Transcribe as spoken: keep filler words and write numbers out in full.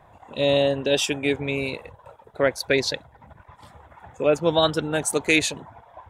and that should give me correct spacing. So let's move on to the next location.